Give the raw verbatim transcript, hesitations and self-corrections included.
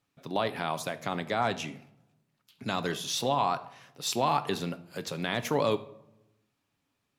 the lighthouse, that kind of guides you. Now there's a slot. The slot is an it's a natural open.